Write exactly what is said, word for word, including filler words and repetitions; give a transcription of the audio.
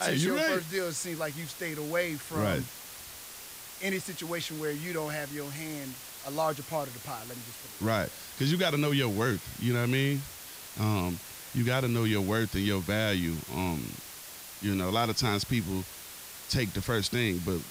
Since your right. first deal, it seems like you stayed away from right. any situation where you don't have your hand a larger part of the pie. Let me just put it right. Because you got to know your worth. You know what I mean? Um, you got to know your worth and your value. Um, you know, a lot of times people take the first thing, but